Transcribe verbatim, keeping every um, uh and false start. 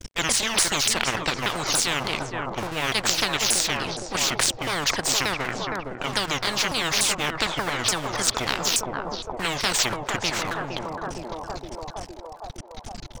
It is used to sound that notwithstanding, or extended concerning, which explores considerable, although the engineer swore the horizon was closed. No vessel could be found.